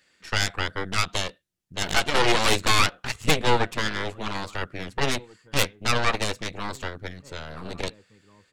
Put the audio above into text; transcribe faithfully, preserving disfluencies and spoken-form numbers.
track record. Not that, that I think we always got, I think, over Turner's one All-Star appearance. Maybe, hey, not a lot of guys make an All-Star appearance. Uh, only get